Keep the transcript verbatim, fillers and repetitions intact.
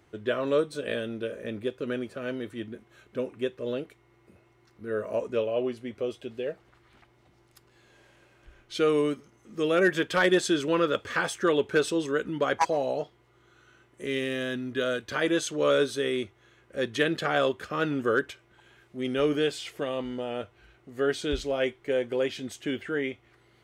the downloads and uh, and get them anytime if you don't get the link. They're all, they'll always be posted there. So the letter to Titus is one of the pastoral epistles written by Paul. And uh, Titus was a, a Gentile convert. We know this from uh, verses like uh, Galatians two three.